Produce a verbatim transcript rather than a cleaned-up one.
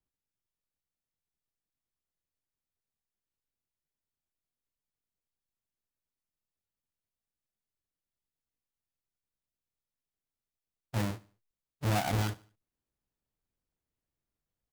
أيوه. هو أنا